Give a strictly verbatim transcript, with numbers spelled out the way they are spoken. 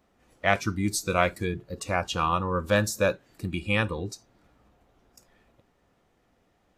attributes that I could attach on, or events that can be handled.